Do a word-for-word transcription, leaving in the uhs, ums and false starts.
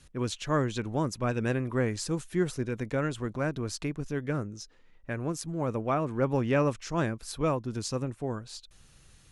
It was charged at once by the men in gray so fiercely that the gunners were glad to escape with their guns, and once more the wild rebel yell of triumph swelled through the southern forest.